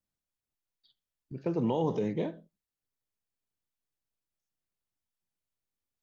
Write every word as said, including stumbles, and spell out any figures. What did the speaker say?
मेरे ख्याल तो नौ होते हैं क्या?